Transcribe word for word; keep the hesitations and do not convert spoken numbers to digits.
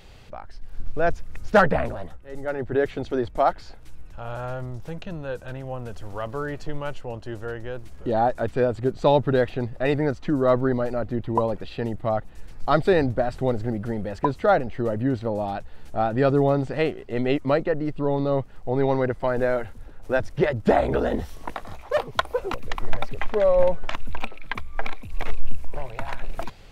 box. Let's start dangling. Aiden, got any predictions for these pucks? I'm thinking that anyone that's rubbery too much won't do very good. But... yeah, I'd say that's a good, solid prediction. Anything that's too rubbery might not do too well, like the shinny puck. I'm saying best one is going to be Green Biscuit. It's tried and true. I've used it a lot. Uh, the other ones, hey, it may, might get dethroned though. Only one way to find out. Let's get dangling. Green Biscuit Pro. Oh yeah.